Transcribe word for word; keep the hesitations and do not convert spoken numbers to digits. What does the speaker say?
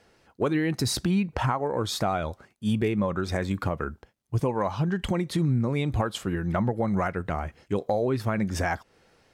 Whether you're into speed, power, or style, eBay Motors has you covered. With over one hundred twenty-two million parts for your number one ride or die, you'll always find exactly